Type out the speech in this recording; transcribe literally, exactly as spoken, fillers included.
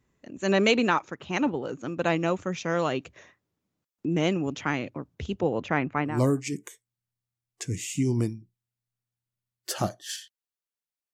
And maybe not for cannibalism, but I know for sure, like, men will try, or people will try and find out. Allergic to human touch.